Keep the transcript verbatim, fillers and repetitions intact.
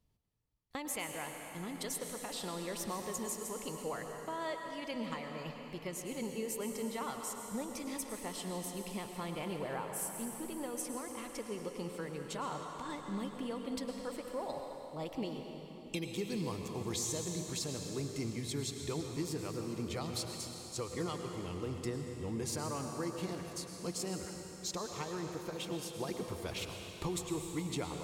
I'm Sandra, and I'm just the professional your small business was looking for. But you didn't hire me, because you didn't use LinkedIn Jobs. LinkedIn has professionals you can't find anywhere else, including those who aren't actively looking for a new job, but might be open to the perfect role, like me. In a given month, over seventy percent of LinkedIn users don't visit other leading job sites. So if you're not looking on LinkedIn, you'll miss out on great candidates, like Sandra. Start hiring professionals like a professional. Post your free job